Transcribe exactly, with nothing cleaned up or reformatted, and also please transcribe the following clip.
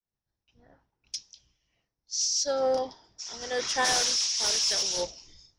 Yeah. So I'm gonna try out these products that will